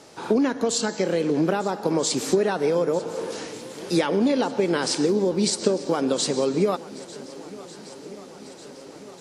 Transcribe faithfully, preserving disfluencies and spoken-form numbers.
Una cosa que relumbraba como si fuera de oro, y aún él apenas le hubo visto cuando se volvió a...